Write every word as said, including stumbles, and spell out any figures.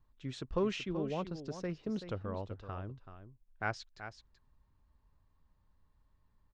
Do you suppose she will want us to say hymns to her all the time? Asked